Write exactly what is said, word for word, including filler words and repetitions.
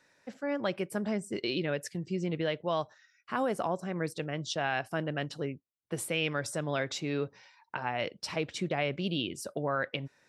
different. Like it's sometimes, you know, it's confusing to be like, well, how is Alzheimer's dementia fundamentally the same or similar to uh, type two diabetes or